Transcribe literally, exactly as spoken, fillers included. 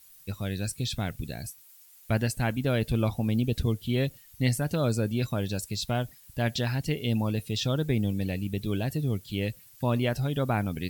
به خارج از کشور بوده است. بعد از تبعید آیت الله خمینی به ترکیه، نهضت آزادی خارج از کشور در جهت اعمال فشار بین‌المللی به دولت ترکیه فعالیت‌هایی را برنامه‌ریزی